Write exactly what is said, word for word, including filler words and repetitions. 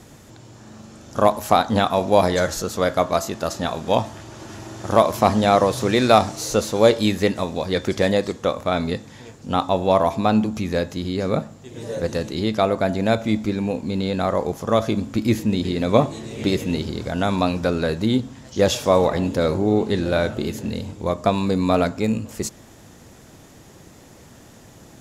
Ra'fahnya Allah ya sesuai kapasitasnya Allah, ra'fahnya Rasulillah sesuai izin Allah. Ya bedanya itu dok, paham ya? Nah Allah Rahman itu bidzatihi apa? Bidzatihi. Kalau Kanjeng Nabi bil mu'minina raufur rahim biiznihi napa? Biiznihi. Karena mangdalladzi yashfa'u indahu illa biiznihi. Wa kam mim malakin fis